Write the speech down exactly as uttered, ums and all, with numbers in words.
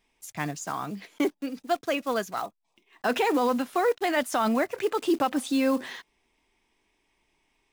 kind of song, but playful as well. Okay, well, before we play that song, where can people keep up with you?